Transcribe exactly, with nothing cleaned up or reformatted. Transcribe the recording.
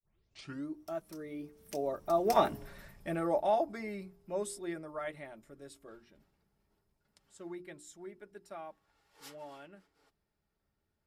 Two, a three, four, a one. And it'll all be mostly in the right hand for this version. So we can sweep at the top, one,